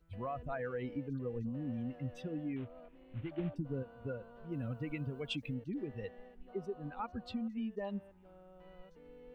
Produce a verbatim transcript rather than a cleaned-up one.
Roth I R A even really mean until you dig into the, the, you know, dig into what you can do with it. Is it an opportunity then